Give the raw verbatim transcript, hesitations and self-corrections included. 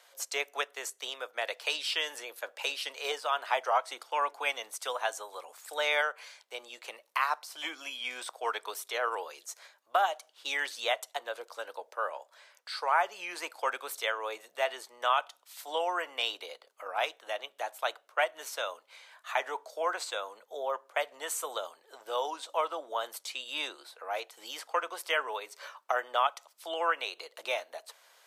stick with this theme of medications. If a patient is on hydroxychloroquine and still has a little flare, then you can absolutely use corticosteroids. But here's yet another clinical pearl. Try to use a corticosteroid that is not fluorinated, all right? That, that's like prednisone, hydrocortisone, or prednisolone. Those are the ones to use, all right? These corticosteroids are not fluorinated. Again, that's